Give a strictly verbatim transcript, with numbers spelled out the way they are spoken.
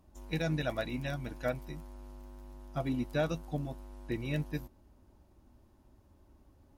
Eran de la marina mercante, habilitados como tenientes